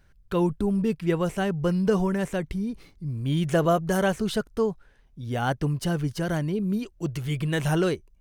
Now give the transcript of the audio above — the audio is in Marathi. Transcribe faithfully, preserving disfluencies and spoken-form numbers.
कौटुंबिक व्यवसाय बंद होण्यासाठी मी जबाबदार असू शकतो या तुमच्या विचाराने मी उद्विग्न झालोय.